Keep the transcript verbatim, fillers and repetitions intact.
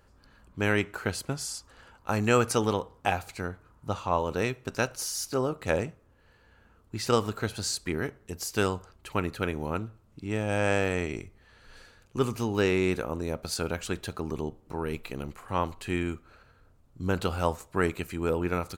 Merry Christmas. I know it's a little after the holiday, but that's still okay. We still have the Christmas spirit. It's still twenty twenty-one. Yay. A little delayed on the episode. Actually took a little break, an impromptu mental health break, if you will. We don't have to